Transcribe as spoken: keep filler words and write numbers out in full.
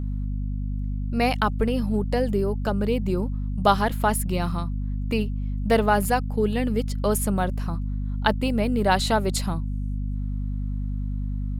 ਮੈਂ ਆਪਣੇ ਹੋਟਲ ਦਿਓ ਕਮਰੇ ਦਿਓ ਬਾਹਰ ਫਸ ਗਿਆ ਹਾਂ ਤੇ ਦਰਵਾਜ਼ਾ ਖੋਲ੍ਹਣ ਵਿੱਚ ਅਸਮਰੱਥ ਹਾਂ, ਅਤੇ ਮੈਂ ਨਿਰਾਸ਼ਾ ਵਿੱਚ ਹਾਂ।